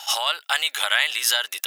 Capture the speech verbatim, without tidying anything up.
Hall आनी घरांय lizard दितात.